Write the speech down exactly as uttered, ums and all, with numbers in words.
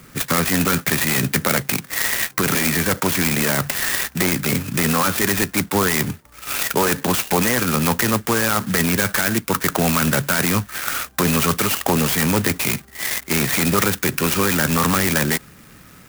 estaba haciendo al presidente para que pues revise esa posibilidad de, de, de no hacer ese tipo de, o de posponerlo, no que no pueda venir a Cali, porque como mandatario, pues nosotros conocemos de que eh, siendo respetuoso de las normas y la ley,